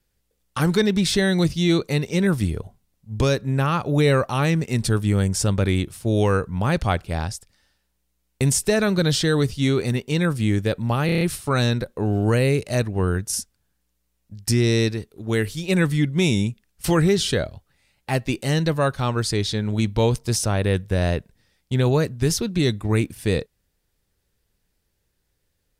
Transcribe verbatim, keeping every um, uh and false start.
I'm going to be sharing with you an interview, but not where I'm interviewing somebody for my podcast. Instead, I'm going to share with you an interview that my friend Ray Edwards did where he interviewed me for his show. At the end of our conversation, we both decided that, you know what, this would be a great fit.